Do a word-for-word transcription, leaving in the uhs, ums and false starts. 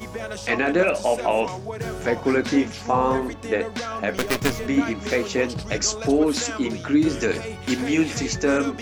Another of our faculty found that hepatitis B infection exposed increased the immune system